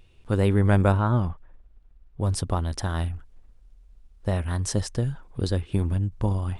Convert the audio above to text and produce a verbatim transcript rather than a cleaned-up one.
Will they remember how, once upon a time, their ancestor was a human boy?